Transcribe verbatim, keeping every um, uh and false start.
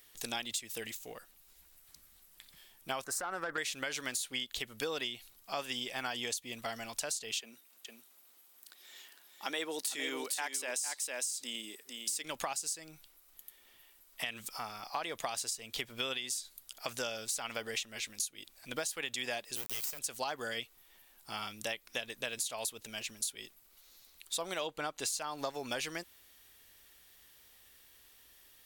with a ninety-two thirty-four. Now with the sound and vibration measurement suite capability of the N I U S B Environmental Test Station, I'm able to, I'm able to access, access the, the signal processing and uh, audio processing capabilities of the sound and vibration measurement suite. And the best way to do that is with the extensive library um, that, that, that installs with the measurement suite. So I'm going to open up the sound level measurement.